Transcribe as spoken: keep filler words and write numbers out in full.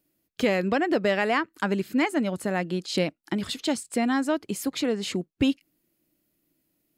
כן, בוא נדבר עליה, אבל לפני זה אני רוצה להגיד שאני חושבת שהסצנה הזאת היא סוג של איזשהו פיק